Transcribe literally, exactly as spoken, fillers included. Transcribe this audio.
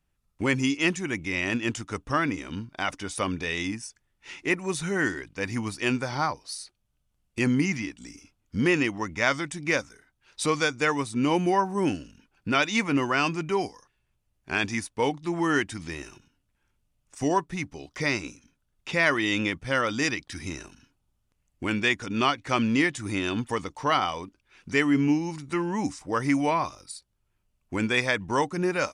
When he entered again into Capernaum after some days, it was heard that he was in the house. Immediately many were gathered together, so that there was no more room, not even around the door. And he spoke the word to them. Four people came, carrying a paralytic to him. When they could not come near to him for the crowd, they removed the roof where he was. When they had broken it up,